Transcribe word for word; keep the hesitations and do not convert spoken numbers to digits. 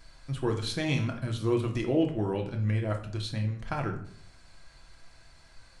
were the same as those of the Old World and made after the same pattern.